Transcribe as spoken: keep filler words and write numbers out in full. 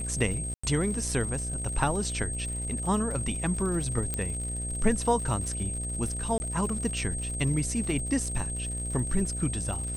next day, during the service at the palace church in honor of the emperor's birthday, Prince Volkonsky was called out of the church and received a dispatch from Prince Kutuzov.